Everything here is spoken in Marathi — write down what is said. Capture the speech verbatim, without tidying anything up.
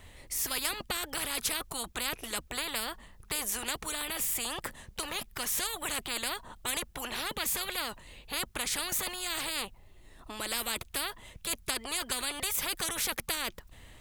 स्वयंपाकघराच्या कोपऱ्यात लपलेलं ते जुनं पुराणं सिंक तुम्ही कसं उघडं केलं आणि पुन्हा बसवलं हे प्रशंसनीय आहे. मला वाटतं की तज्ज्ञ गवंडीच हे करू शकतात.